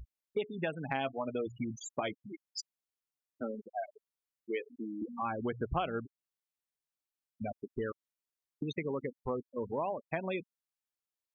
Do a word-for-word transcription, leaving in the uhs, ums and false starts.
if he doesn't have one of those huge spike wheels turned out with the eye with the putter. Enough to care. You just take a look at approach overall. At Henley,